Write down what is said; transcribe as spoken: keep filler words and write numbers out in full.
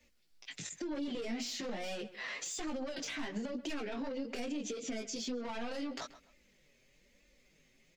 撕我一脸水，吓得我铲子都掉，然后我就赶紧捡起来继续挖，然后他就跑。